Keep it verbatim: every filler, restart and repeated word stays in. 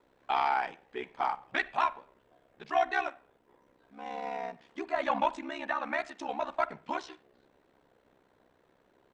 Aye, Big Papa. Big Papa? The drug dealer? Man, you gave your multi-million dollar mansion to a motherfucking pusher?